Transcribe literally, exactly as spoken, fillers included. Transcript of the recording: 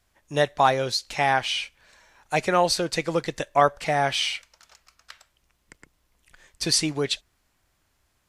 NetBIOS cache. I can also take a look at the A R P cache to see which